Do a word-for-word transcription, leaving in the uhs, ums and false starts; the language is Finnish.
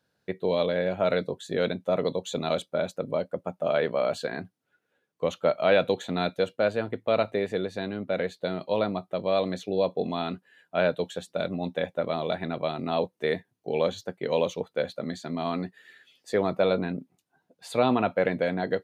rituaaleja ja harjoituksia, joiden tarkoituksena olisi päästä vaikkapa taivaaseen. Koska ajatuksena, että jos pääsee johonkin paratiisilliseen ympäristöön olematta valmis luopumaan ajatuksesta, että mun tehtävä on lähinnä vaan nauttia kuuloisistakin olosuhteista, missä mä oon, niin silloin tällainen sraamana perinteen näkö,